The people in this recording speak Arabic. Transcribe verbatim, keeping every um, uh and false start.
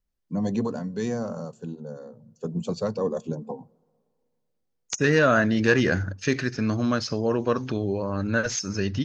انهم يجيبوا الانبياء في ال- في المسلسلات او الافلام طبعا. بس هي يعني جريئة فكرة إن هم يصوروا برضو ناس زي دي.